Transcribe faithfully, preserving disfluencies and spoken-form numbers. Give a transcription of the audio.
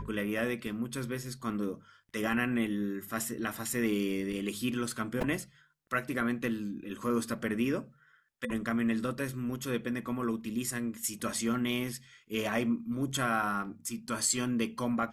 peculiaridad de que muchas veces cuando te ganan el fase, la fase de, de elegir los campeones, prácticamente el, el juego está perdido. Pero en cambio en el Dota es mucho, depende cómo lo utilizan, situaciones, eh, hay mucha situación de comeback